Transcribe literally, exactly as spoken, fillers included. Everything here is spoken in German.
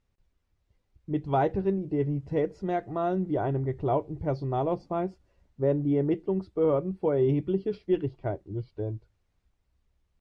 Mit weiteren Identitätsmerkmalen wie einem geklauten Personalausweis werden die Ermittlungsbehörden vor erhebliche Schwierigkeiten gestellt.